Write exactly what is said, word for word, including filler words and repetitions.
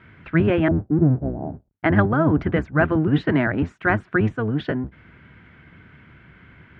three a m and hello to this revolutionary stress-free solution.